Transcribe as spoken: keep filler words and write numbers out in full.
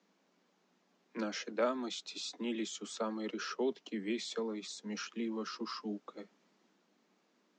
Наши дамы стеснились у самой решетки, весело и смешливо шушукая.